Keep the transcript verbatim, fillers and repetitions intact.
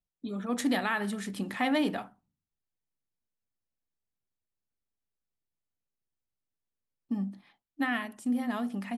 有时候吃点辣的，就是挺开胃的。嗯，那今天聊的挺开。